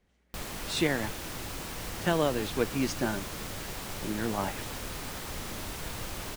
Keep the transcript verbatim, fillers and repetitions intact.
Share him. Tell others what he's done in your life.